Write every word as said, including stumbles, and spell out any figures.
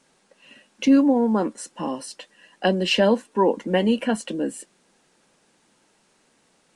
Two more months passed, and the shelf brought many customers.